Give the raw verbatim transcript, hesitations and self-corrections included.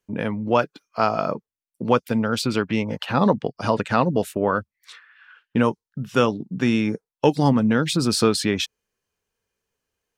and what uh, what the nurses are being accountable held accountable for. You know, the the Oklahoma Nurses Association